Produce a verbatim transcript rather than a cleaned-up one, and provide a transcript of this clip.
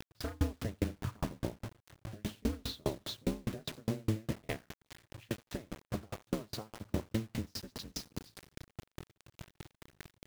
Somehow think it improbable. Their shoes so smooth desperately in the air. Should think about philosophical inconsistencies.